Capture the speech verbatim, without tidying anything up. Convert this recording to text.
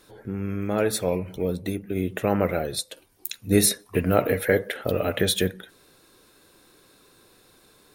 Marisol was deeply traumatized; this did not affect her artistic